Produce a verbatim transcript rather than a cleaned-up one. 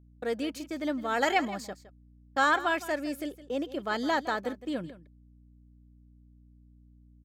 പ്രതീക്ഷിച്ചതിലും വളരെ മോശം. കാർ വാഷ് സർവീസിൽ എനിക്ക് വല്ലാത്ത അതൃപ്തിയുണ്ട്.